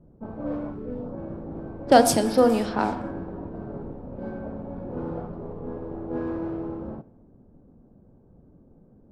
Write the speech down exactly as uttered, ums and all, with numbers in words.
叫前座女孩。